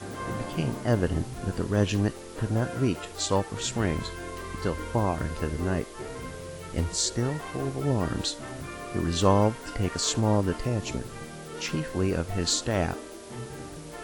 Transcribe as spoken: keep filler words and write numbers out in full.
It became evident that the regiment could not reach Sulphur Springs until far into the night, and still full of alarms, he resolved to take a small detachment, chiefly of his staff,